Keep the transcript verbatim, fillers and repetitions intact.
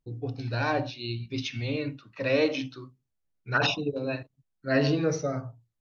oportunidade, investimento, crédito na China, né? Imagina só.